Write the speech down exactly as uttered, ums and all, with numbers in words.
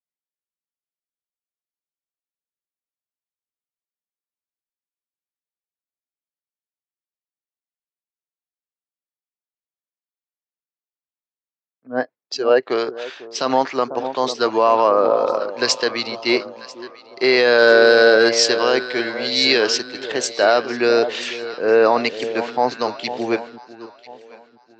Ouais, c'est vrai que ça montre l'importance d'avoir, heu, de la stabilité et heu, c'est vrai que lui, heu, c'était très stable, heu heu, en équipe de France, donc il pouvait